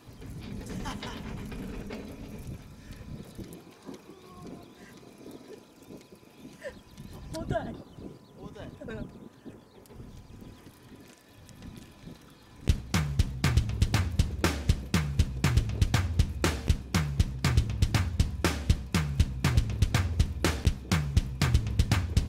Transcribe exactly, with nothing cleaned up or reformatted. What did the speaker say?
හොඳයි. හොඳයි.